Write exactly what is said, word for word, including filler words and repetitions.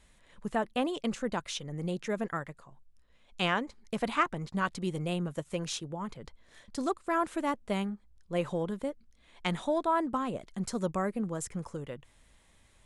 without any introduction in the nature of an article, and, if it happened not to be the name of the thing she wanted, to look round for that thing, lay hold of it, and hold on by it until the bargain was concluded.